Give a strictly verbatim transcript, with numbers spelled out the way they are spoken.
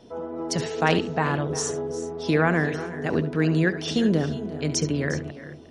to fight battles here on earth that would bring your kingdom into the earth.